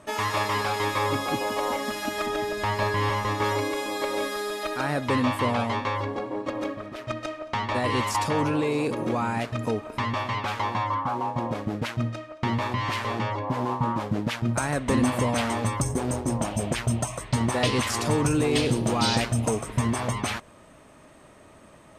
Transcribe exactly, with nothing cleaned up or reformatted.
I have been informed that it's totally wide open. I have been informed that it's totally wide open.